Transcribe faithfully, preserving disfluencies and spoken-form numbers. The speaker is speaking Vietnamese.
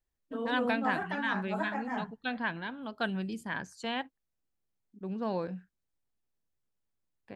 Nó Đúng làm đúng, căng nó rất thẳng, nó căng làm thẳng, về nó rất căng mạng nó thẳng. cũng căng thẳng lắm, nó cần phải đi xả stress. Đúng rồi.